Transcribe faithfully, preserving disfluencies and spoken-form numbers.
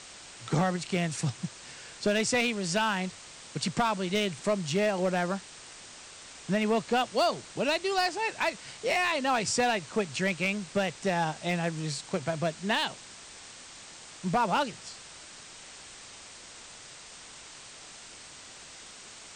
garbage cans full. So they say he resigned, which he probably did from jail or whatever. And then he woke up. Whoa, what did I do last night? I yeah, I know I said I'd quit drinking, but uh, and I just quit. But no, I'm Bob Huggins.